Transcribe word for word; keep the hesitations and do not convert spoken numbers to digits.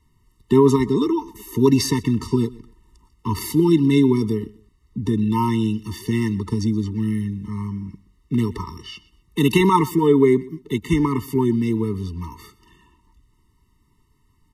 there was like a little forty second clip of Floyd Mayweather denying a fan because he was wearing um, nail polish. And it came out of Floyd Way, it came out of Floyd Mayweather's mouth.